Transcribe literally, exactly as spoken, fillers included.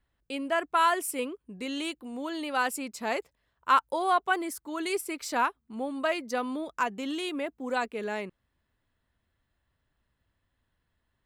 इन्दरपाल सिंह दिल्लीक मूल निवासी छथि आ ओ अपन स्कूली शिक्षा मुम्बई, जम्मू आ दिल्ली मे पूरा कयलनि।